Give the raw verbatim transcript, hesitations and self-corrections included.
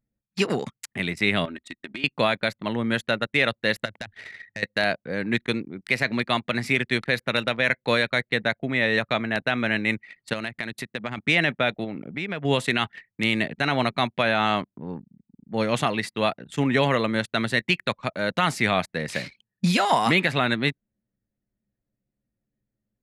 Juu, eli siihen on nyt sitten viikko aikaa. Sitten mä luin myös täältä tiedotteesta, että, että nyt kun kesäkumikampanja siirtyy festareilta verkkoon ja kaikkea tämä kumien jakaminen ja tämmöinen, niin se on ehkä nyt sitten vähän pienempää kuin viime vuosina, niin tänä vuonna kampanjaa voi osallistua sun johdolla myös tämmöiseen TikTok-tanssihaasteeseen. Joo. Minkälainen...